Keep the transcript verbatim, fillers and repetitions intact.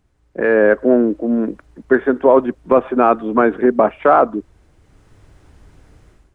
é, com, com um percentual de vacinados mais rebaixado,